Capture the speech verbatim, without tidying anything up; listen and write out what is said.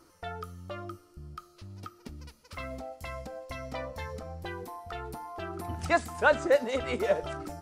You're such an idiot.